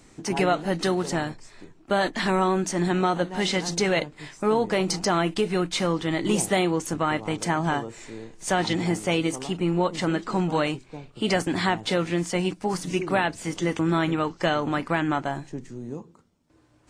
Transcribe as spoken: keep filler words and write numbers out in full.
to give up her daughter, but her aunt and her mother push her to do it. We're all going to die. Give your children. At least they will survive, they tell her. Sergeant Hussein is keeping watch on the convoy. He doesn't have children, so he forcibly grabs his little nine-year-old girl, my grandmother.